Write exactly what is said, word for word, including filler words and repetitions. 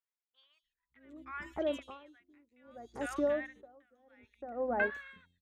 and it's on T V. Like I feel so good and so like